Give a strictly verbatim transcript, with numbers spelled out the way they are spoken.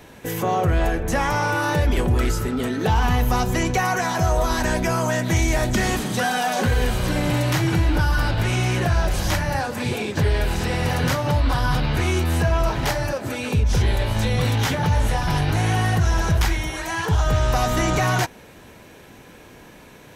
For a dime, you're wasting your life. I think I'd rather wanna go and be a drifter. Drifting in my beat up Chevy, drifting on my beat so heavy, drifting 'cause I never feel at home. I think I'd